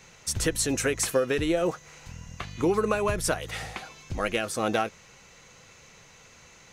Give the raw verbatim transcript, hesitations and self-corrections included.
Tips and tricks for a video, go over to my website, mark absalon dot com.